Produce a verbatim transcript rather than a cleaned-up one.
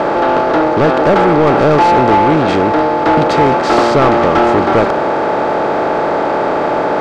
Like everyone else in the region, he takes samba for breakfast.